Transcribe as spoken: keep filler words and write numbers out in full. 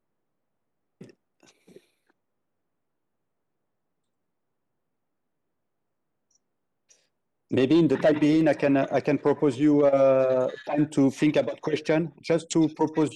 Maybe in the time being, I can I can propose you uh, time to think about question, just to propose